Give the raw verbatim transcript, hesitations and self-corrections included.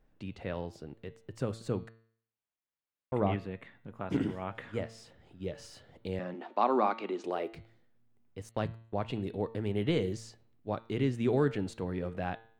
details, and it's it's so so good. Music, the classic rock. Yes, yes. And Bottle Rocket is like, it's like watching the, or I mean, it is what it is the origin story of that